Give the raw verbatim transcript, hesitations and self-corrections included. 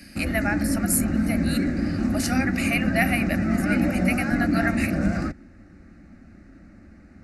الا بعد الخمس سنين تانيين، وشهر بحاله ده هيبقى بالنسبه لي محتاجه ان انا اجرب حاجه.